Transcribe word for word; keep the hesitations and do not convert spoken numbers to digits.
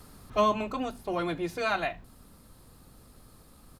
เออมึงก็มึงซวยเหมือนผีเสื้อแหละ